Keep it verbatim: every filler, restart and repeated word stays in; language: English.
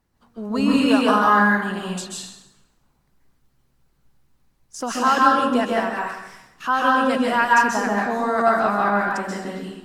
We are named. So how do we get back? How do we get back to that core of our identity?